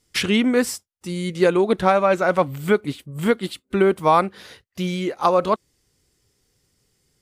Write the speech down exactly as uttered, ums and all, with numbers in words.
geschrieben ist, die Dialoge teilweise einfach wirklich, wirklich blöd waren, die aber trotzdem